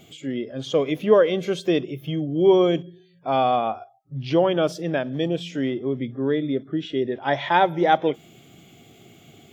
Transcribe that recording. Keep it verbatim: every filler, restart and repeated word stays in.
ministry. And so if you are interested, if you would uh, join us in that ministry, it would be greatly appreciated. I have the application